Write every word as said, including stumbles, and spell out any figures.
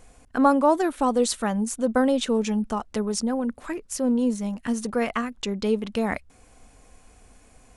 Among all their father's friends, the Burney children thought there was no one quite so amusing as the great actor David Garrick.